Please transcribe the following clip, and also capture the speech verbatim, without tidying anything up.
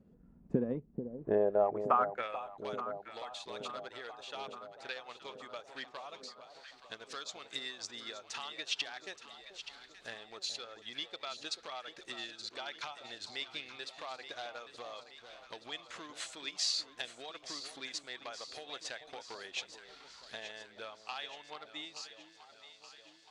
today. And uh, we stock uh, quite a large selection of it here at the shop. Today I want to talk to you about three products. And the first one is the uh, Tongass jacket. And what's uh, unique about this product is Guy Cotton is making this product out of uh, a windproof fleece and waterproof fleece made by the Polartec Corporation. And um, I own one of these.